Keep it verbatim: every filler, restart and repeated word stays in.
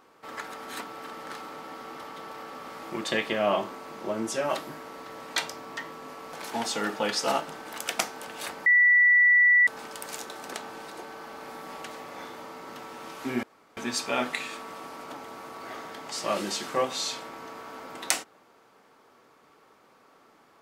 We'll take our lens out, also replace that. Move this back, slide this across.